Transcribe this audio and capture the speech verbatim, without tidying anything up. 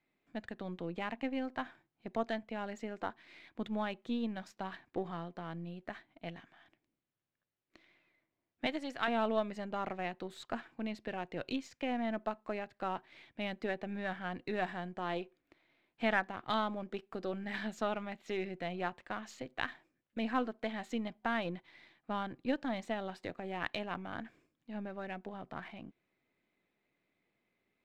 jotka tuntuu järkeviltä ja potentiaalisilta, mutta mua ei kiinnosta puhaltaa niitä elämään. Meitä siis ajaa luomisen tarve ja tuska. Kun inspiraatio iskee, meidän on pakko jatkaa meidän työtä myöhään yöhön tai herätä aamun pikkutunneilla sormet syyhyten jatkaa sitä. Me ei haluta tehdä sinne päin, vaan jotain sellaista, joka jää elämään, johon me voidaan puhaltaa henkeä.